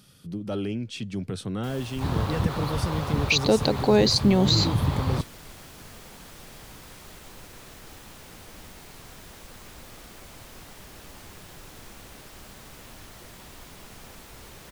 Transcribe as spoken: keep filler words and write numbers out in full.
do, da lente de um personagem. Né? E até pra você não entender... Что такое снюс?